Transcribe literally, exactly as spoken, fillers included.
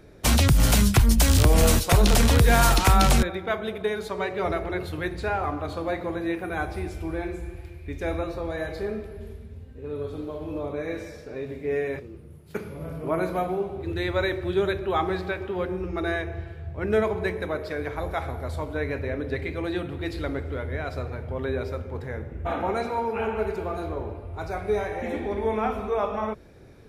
তো সরস্বতী পূজা আর Republic day এর সবাইকে অনেক অনেক শুভেচ্ছা। আমরা সবাই কলেজে এখানে আছি, স্টুডেন্টস, টিচাররা সবাই আছেন। এখানে রোশন বাবু, নরেশ, এইদিকে গণেশ বাবু। কিন্তু এবারে পুজোর একটু আমেজটা একটু মানে অন্যরকম দেখতে পাচ্ছি আর কি, হালকা হালকা সব জায়গাতে। আমি জেকে কলেজেও ঢুকেছিলাম একটু আগে আসার কলেজ আসার পথে আর কি। গণেশ বাবু বলবে কিছু? গণেশ বাবু আচ্ছা, আপনি কিছু বলবো না, শুধু আপনার